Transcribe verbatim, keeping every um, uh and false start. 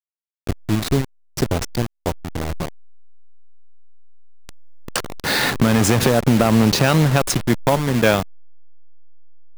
Begrüßung Sebastian Bockenberger. Meine sehr verehrten Damen und Herren, herzlich willkommen in der